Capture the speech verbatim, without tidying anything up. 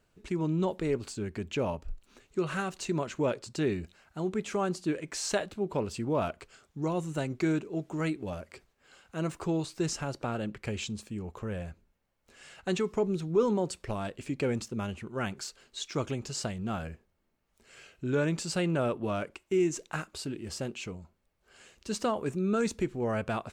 You will not be able to do a good job. You'll have too much work to do and will be trying to do acceptable quality work rather than good or great work. And of course, this has bad implications for your career. And your problems will multiply if you go into the management ranks, struggling to say no. Learning to say no at work is absolutely essential. To start with, most people worry about